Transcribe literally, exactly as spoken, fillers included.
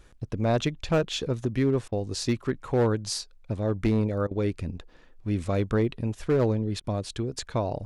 At the magic touch of the beautiful, the secret chords of our being are awakened. We vibrate and thrill in response to its call.